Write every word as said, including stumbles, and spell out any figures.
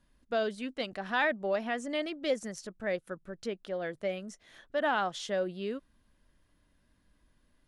Suppose you think a hired boy hasn't any business to pray for particular things, but I'll show you.